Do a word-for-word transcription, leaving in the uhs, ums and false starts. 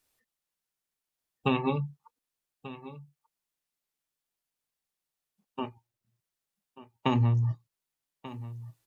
Hı hı. Hı hı. Hı hı. Hı hı. Hı hı.